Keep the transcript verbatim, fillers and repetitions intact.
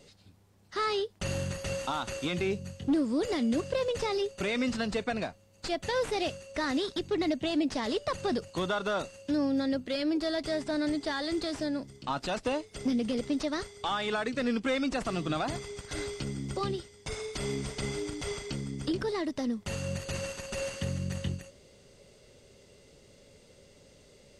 Hi. ఆ ఏంటి? నువ్వు నన్ను ప్రేమించాలి. ప్రేమించనని చెప్పానుగా. చెప్పావు సరే, కానీ ఇప్పుడు నన్ను ప్రేమించాలి, తప్పదు. కుదరదు. నువ్వు నన్ను ప్రేమించేలా చేస్తానని ఛాలెంజ్ చేశాను. ఆ చేస్తే నన్ను గెలిపించవా? ఆ ఇలా అడిగితే నిన్ను ప్రేమించేస్తాను అనుకున్నావా? పోనీ ఇంకోలా అడుగుతాను.